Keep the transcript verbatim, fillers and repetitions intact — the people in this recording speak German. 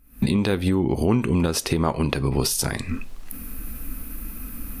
Interview rund um das Thema Unterbewusstsein.